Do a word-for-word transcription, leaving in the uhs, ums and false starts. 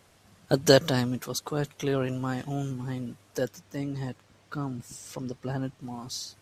At that time it was quite clear in my own mind that the thing had come from the planet Mars.